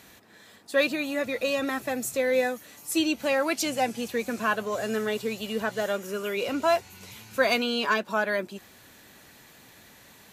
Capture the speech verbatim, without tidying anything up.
So right here you have your A M F M stereo, C D player, which is M P three compatible, and then right here you do have that auxiliary input for any iPod or M P three.